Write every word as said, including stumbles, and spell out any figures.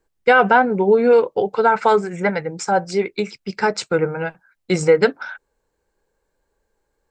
Ya ben Doğu'yu o kadar fazla izlemedim. Sadece ilk birkaç bölümünü izledim.